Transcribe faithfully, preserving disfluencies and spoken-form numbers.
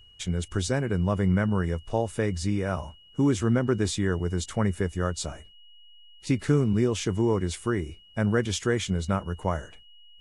is presented in loving memory of Paul Feig Z L, who is remembered this year with his twenty-fifth yahrzeit. Tikkun Leil Shavuot is free, and registration is not required.